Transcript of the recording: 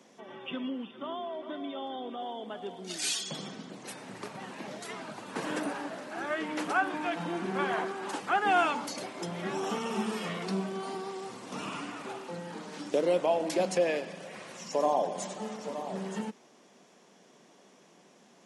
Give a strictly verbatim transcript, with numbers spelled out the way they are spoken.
که موسی به میان آمده بود. ای خلق کوفه، منم. به روایت فرات